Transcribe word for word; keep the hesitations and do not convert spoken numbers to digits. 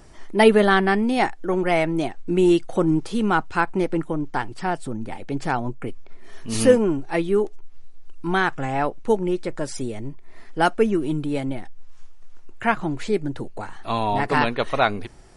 ในเวลานั้นเนี่ยโรงแรมเนี่ยมีคนที่มาพักเนี่ยเป็นคนต่างชาติส่วนใหญ่เป็นชาวอังกฤษซึ่งอายุมากแล้วพวกนี้จะเกษียณแล้วไปอยู่อินเดียเนี่ยค่าครองชีพมันถูกกว่านะคะก็เหมือนกับฝรั่ง